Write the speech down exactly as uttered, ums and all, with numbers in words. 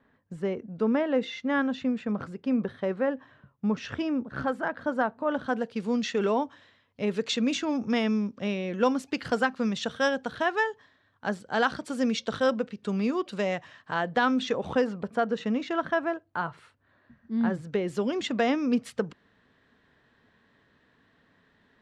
זה דומה לשני אנשים שמחזיקים בחבל, מושכים חזק חזק, כל אחד לכיוון שלו, וכשמישהו מהם לא מספיק חזק ומשחרר את החבל, אז הלחץ הזה משתחרר בפתאומיות, והאדם שאוחז בצד השני של החבל, אף. Mm. אז באזורים שבהם מצטבר...